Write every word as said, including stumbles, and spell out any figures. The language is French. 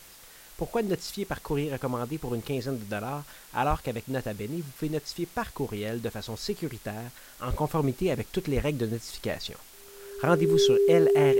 Pourquoi notifier par courrier recommandé pour une quinzaine de dollars alors qu'avec Nota Bene, vous pouvez notifier par courriel de façon sécuritaire en conformité avec toutes les règles de notification? Rendez-vous sur L R